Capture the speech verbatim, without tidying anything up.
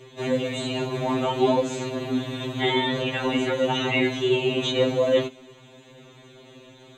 warm the walls, and you know, it's a fire, T H, it would.